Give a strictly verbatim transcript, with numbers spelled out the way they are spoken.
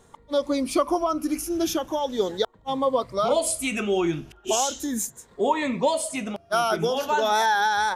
A**ına koyayım Şako Mantrix'in de Şako alıyorsun. Ya***ma bak la. Ghost yedim o oyun. Artist. Oyun Ghost yedim. Ya Ghost bu ha.